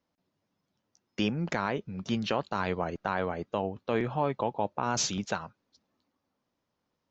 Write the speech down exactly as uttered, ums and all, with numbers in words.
點解唔見左大圍大圍道對開嗰個巴士站